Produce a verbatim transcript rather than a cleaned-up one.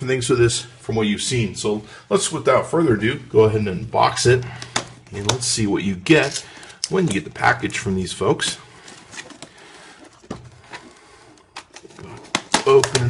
things with this from what you've seen. So let's, without further ado, go ahead and unbox it, and let's see what you get when you get the package from these folks. Open